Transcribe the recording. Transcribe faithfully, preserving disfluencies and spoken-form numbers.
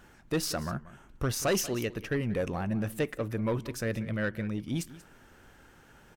This summer, precisely at the trading deadline in the thick of the most exciting American League East,